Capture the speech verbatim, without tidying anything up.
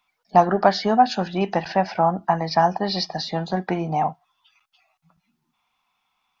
L'agrupació va sorgir per fer front a les altres estacions del Pirineu.